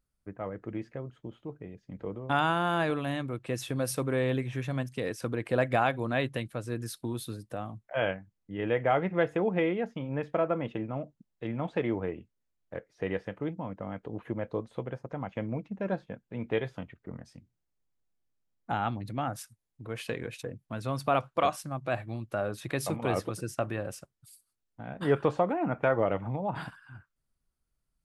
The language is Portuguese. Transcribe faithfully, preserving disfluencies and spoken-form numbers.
e tal. É por isso que é o discurso do rei, assim, todo. Ah, eu lembro que esse filme é sobre ele, justamente que é sobre que ele é gago, né? E tem que fazer discursos e tal. É. E ele é gago e vai ser o rei, assim, inesperadamente. Ele não, ele não seria o rei. É, seria sempre o irmão. Então é, o filme é todo sobre essa temática. É muito interessante, interessante o filme, assim. Ah, muito massa. Gostei, gostei. Mas vamos para a próxima pergunta. Eu fiquei Vamos lá. surpreso Eu que tô, você sabia essa. é, e eu tô só ganhando até agora. Vamos lá.